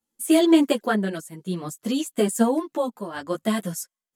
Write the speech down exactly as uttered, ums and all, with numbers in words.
especialmente cuando nos sentimos tristes o un poco agotados.